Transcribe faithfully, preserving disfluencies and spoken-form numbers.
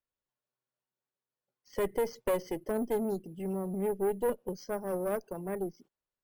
Cette espèce est endémique du mont Murud au Sarawak en Malaisie.